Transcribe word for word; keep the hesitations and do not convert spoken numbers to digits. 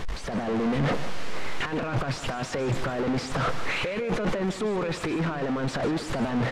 ystävällinen. Hän rakastaa seikkailemista, eritoten suuresti ihailemansa ystävän